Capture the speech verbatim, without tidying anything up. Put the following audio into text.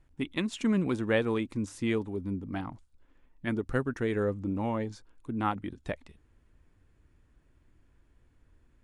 The instrument was readily concealed within the mouth, and the perpetrator of the noise could not be detected.